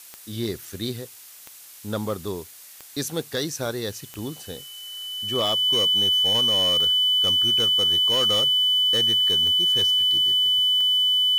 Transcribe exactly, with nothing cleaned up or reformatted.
یہ فری ہے۔ نمبر دو، اس میں کئی سارے ایسے ٹولز ہیں جو آپ کو اپنے فون اور کمپیوٹر پر ریکارڈ اور ایڈٹ کرنے کی فیسلٹی دیتے ہیں۔